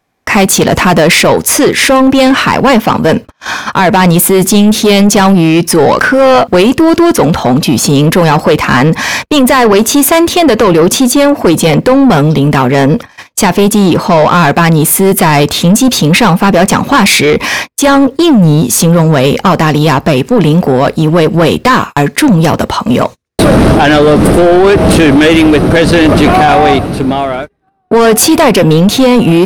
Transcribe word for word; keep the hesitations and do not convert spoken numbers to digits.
开启了他的首次双边海外访问。阿尔巴尼斯今天将与佐科维多多总统举行重要会谈，并在为期三天的逗留期间会见东盟领导人。下飞机以后，阿尔巴尼斯在停机坪上发表讲话时，将印尼形容为澳大利亚北部邻国一位伟大而重要的朋友。And I look forward to meeting with President Jokowi tomorrow. 我期待着明天与